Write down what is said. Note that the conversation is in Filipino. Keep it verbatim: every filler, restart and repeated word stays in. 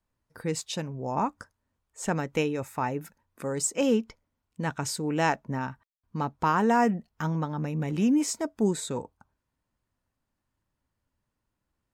Christian walk? Sa Mateo five verse eight, nakasulat na mapalad ang mga may malinis na puso.